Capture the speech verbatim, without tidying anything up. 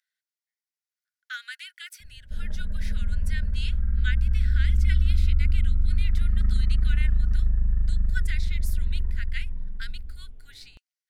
আমাদের কাছে নির্ভরযোগ্য সরঞ্জাম দিয়ে মাটিতে হাল চালিয়ে সেটাকে রোপণের জন্য তৈরি করার মতো দক্ষ চাষের শ্রমিক থাকায় আমি খুব খুশি।